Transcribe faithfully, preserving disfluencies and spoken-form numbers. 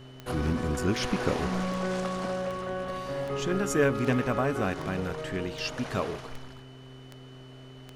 grünen Insel Spiekeroog. Schön, dass ihr wieder mit dabei seid bei Natürlich Spiekeroog.